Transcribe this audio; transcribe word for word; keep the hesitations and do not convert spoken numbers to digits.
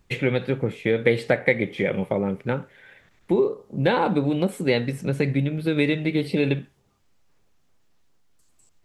beş kilometre koşuyor. beş dakika geçiyor ama falan filan. Bu ne abi, bu nasıl yani? Biz mesela günümüzü verimli geçirelim.